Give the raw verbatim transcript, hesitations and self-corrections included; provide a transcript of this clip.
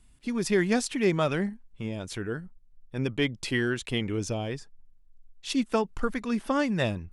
"He was here yesterday, Mother," he answered her, and the big tears came to his eyes. "She felt perfectly fine then."